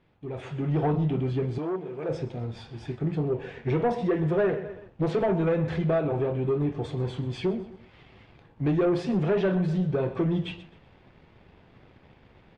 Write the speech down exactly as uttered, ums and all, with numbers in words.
de, la, de l'ironie de deuxième zone. Voilà, c'est comique. Et je pense qu'il y a une vraie, non seulement une haine tribale envers Dieudonné pour son insoumission, mais il y a aussi une vraie jalousie d'un comique